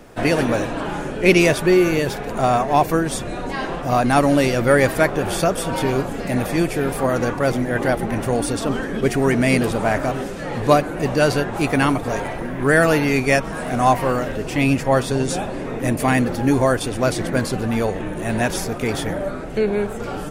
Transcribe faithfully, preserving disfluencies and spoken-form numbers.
Dealing with it. A D S B is, uh, offers uh, not only a very effective substitute in the future for the present air traffic control system, which will remain as a backup, but it does it economically. Rarely do you get an offer to change horses and find that the new horse is less expensive than the old, and that's the case here. Mm-hmm.